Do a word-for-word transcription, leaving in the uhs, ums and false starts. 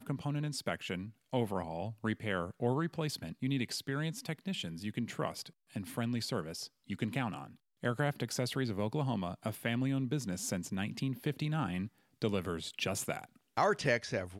component inspection, overhaul, repair, or replacement, you need experienced technicians you can trust and friendly service you can count on. Aircraft Accessories of Oklahoma, a family-owned business since nineteen fifty-nine, delivers just that. Our techs have